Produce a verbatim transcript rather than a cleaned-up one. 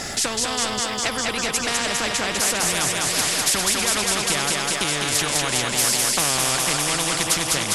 So long, everybody gets mad if I try to sell. So what you gotta look at is your audience. Uh, and you wanna look at two things.